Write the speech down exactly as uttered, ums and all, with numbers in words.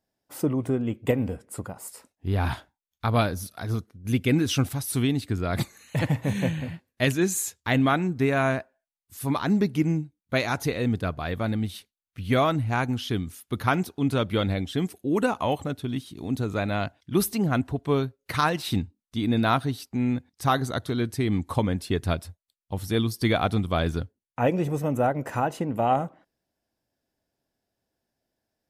absolute Legende zu Gast. Ja, aber also Legende ist schon fast zu wenig gesagt. Es ist ein Mann, der vom Anbeginn bei R T L mit dabei war, nämlich Björn Hergenschimpf, bekannt unter Björn Hergenschimpf oder auch natürlich unter seiner lustigen Handpuppe Karlchen, die in den Nachrichten tagesaktuelle Themen kommentiert hat, auf sehr lustige Art und Weise. Eigentlich muss man sagen, Karlchen war